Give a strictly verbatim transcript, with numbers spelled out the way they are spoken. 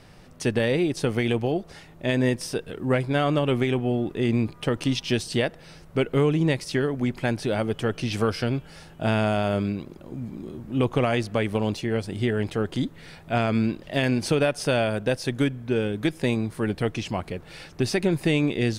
Today it's available, and it's right now not available in Turkish just yet, but early next year we plan to have a Turkish version um, localized by volunteers here in Turkey, um, and so that's uh, that's a good uh, good thing for the Turkish market. The second thing is